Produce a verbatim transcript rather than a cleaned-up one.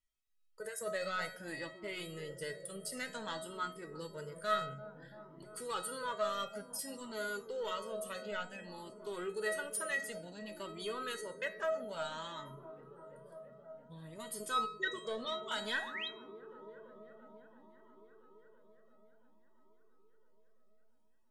그래서 내가 그 옆에 있는 이제 좀 친했던 아줌마한테 물어보니까 그 아줌마가 그 친구는 또 와서 자기 아들 뭐 또 얼굴에 상처 낼지 모르니까 위험해서 뺐다는 거야. 아, 이건 진짜 해도 너무한 거 아니야?